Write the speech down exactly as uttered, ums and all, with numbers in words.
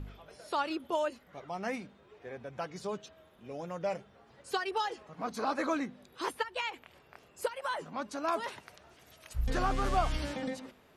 Sorry बोल। वर्मा नहीं, तेरे दद्दा की सोच। Loan order. सॉरी बोल। वर्मा चला दे गोली। हंसता क्या है? सॉरी बोल। वर्मा चला चला वर्मा।